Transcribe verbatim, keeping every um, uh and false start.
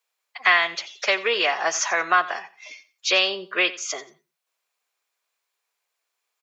and career as her mother, Jane Gritson.